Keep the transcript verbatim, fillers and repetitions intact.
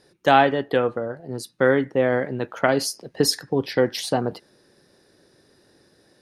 died at Dover and is buried there in the Christ Episcopal Church Cemetery.